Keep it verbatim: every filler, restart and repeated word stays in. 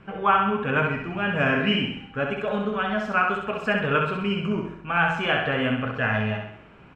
uangmu dalam hitungan hari, berarti keuntungannya seratus persen dalam seminggu, masih ada yang percaya.